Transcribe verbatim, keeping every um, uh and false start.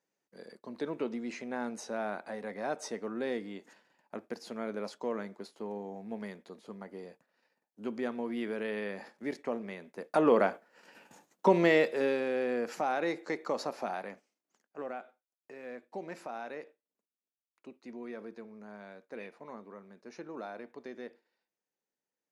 eh, contenuto di vicinanza ai ragazzi, ai colleghi, al personale della scuola in questo momento, insomma, che dobbiamo vivere virtualmente. Allora, come eh, fare? Che cosa fare? Allora, eh, come fare? Tutti voi avete un uh, telefono, naturalmente cellulare, potete